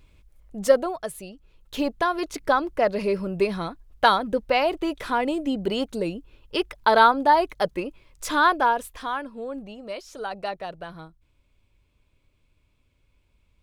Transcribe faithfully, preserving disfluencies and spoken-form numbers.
ਜਦੋਂ ਅਸੀਂ ਖੇਤਾਂ ਵਿੱਚ ਕੰਮ ਕਰ ਰਹੇ ਹੁੰਦੇ ਹਾਂ ਤਾਂ ਦੁਪਹਿਰ ਦੇ ਖਾਣੇ ਦੀ ਬ੍ਰੇਕ ਲਈ ਇੱਕ ਆਰਾਮਦਾਇਕ ਅਤੇ ਛਾਂ ਦਾਰ ਸਥਾਨ ਹੋਣ ਦੀ ਮੈਂ ਸ਼ਲਾਘਾ ਕਰਦਾ ਹਾਂ।